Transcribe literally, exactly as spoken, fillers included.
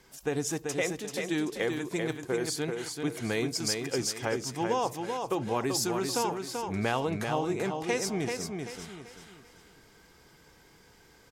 that has attempted to do everything a person with means is capable of. But what is the result? Melancholy and pessimism.